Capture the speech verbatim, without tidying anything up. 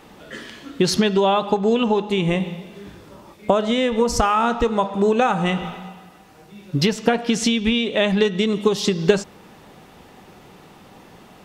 इसमें दुआ कबूल होती है। और ये वो सात मकबूला हैं जिसका किसी भी अहले दिन को शिद्दत